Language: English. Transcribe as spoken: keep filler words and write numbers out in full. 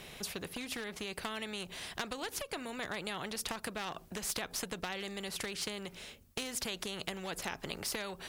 for the future of the economy. Um, but let's take a moment right now and just talk about the steps that the Biden administration is taking and what's happening. So